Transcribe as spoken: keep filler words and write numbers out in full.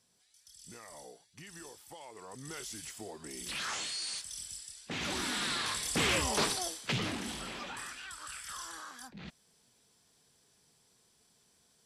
Now, give your father a message for me.